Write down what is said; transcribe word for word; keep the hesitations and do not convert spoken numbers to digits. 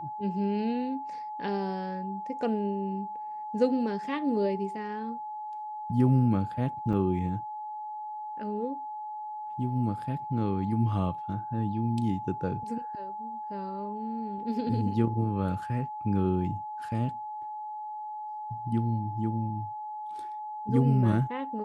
Ừm hứm. Ờ, thế còn Dung mà khác người thì sao? Dung mà khác người hả? Ừ, Dung mà khác người, dung hợp hả? Hay là dung gì, từ từ. dung hợp không? Dung và khác người, khác. Dung, dung, Dung dung mà hả? khác